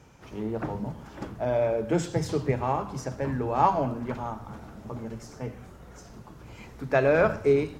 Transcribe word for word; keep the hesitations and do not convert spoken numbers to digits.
j'ai roman, euh, de space opéra qui s'appelle Loire. On lira un premier extrait tout à l'heure, et